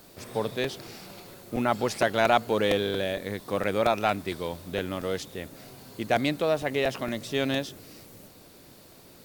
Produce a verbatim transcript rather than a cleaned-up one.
Transportes, una apuesta clara por el eh, corredor atlántico del noroeste y también todas aquellas conexiones